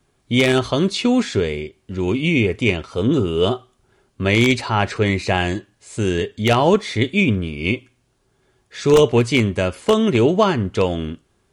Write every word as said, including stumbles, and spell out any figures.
眼横秋水，如月殿横额；眉插春山，似瑶池玉女。说不尽的风流万种，